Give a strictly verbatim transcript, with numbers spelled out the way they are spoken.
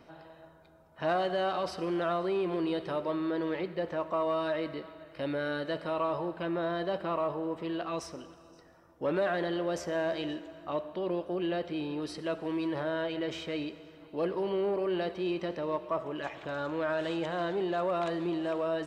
هذا أصل عظيم يتضمن عدة قواعد كما ذكره كما ذكره في الأصل. ومعنى الوسائل الطرق التي يسلك منها إلى الشيء، والأمور التي تتوقف الأحكام عليها من لوازم